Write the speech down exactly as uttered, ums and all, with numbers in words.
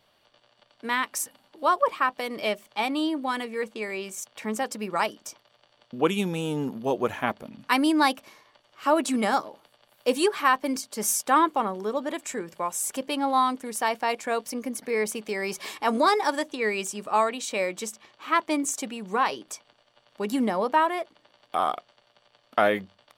Max, what would happen if any one of your theories turns out to be right? What do you mean, what would happen? I mean, like, how would you know? If you happened to stomp on a little bit of truth while skipping along through sci-fi tropes and conspiracy theories, and one of the theories you've already shared just happens to be right, would you know about it? Uh, I